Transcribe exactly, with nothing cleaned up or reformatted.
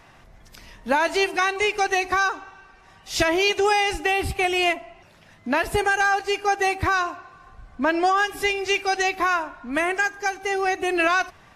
राजीव गांधी को देखा, शहीद हुए इस देश के लिए। नरसिम्हा राव जी को देखा, मनमोहन सिंह जी को देखा, मेहनत करते हुए दिन रात।